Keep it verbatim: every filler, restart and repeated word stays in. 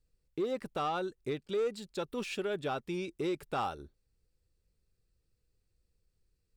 એક તાલ એટલે જ ચતુશ્ર જાતિ એક તાલ.